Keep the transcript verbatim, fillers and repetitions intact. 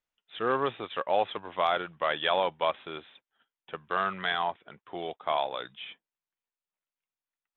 Services are also provided by yellow buses to Bournemouth and Poole College.